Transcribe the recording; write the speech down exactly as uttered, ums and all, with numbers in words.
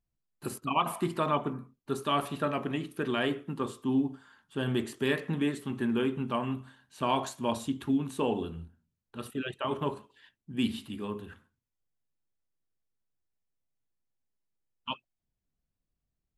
Das darf dich dann aber, das darf dich dann aber nicht verleiten, dass du zu einem Experten wirst und den Leuten dann sagst, was sie tun sollen. Das ist vielleicht auch noch wichtig, oder?